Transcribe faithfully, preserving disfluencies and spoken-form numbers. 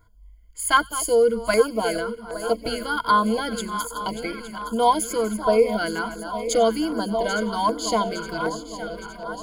ਸੱਤ ਸੌ ਰੁਪਏ ਵਾਲਾ ਕਪਿਵਾ ਆਂਵਲਾ ਜੂਸ ਅਤੇ ਨੌ ਸੌ ਰੁਪਏ ਵਾਲਾ ਚੌਵੀ ਮੰਤਰਾ ਲੌਂਗ ਸ਼ਾਮਿਲ ਕਰੋ।